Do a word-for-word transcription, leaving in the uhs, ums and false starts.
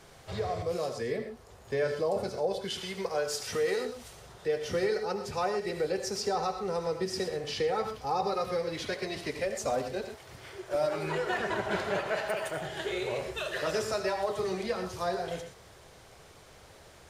hier am Möllersee. Der Lauf ist ausgeschrieben als Trail. Der Trail-Anteil, den wir letztes Jahr hatten, haben wir ein bisschen entschärft, aber dafür haben wir die Strecke nicht gekennzeichnet. Ähm, das ist dann der Autonomieanteil eines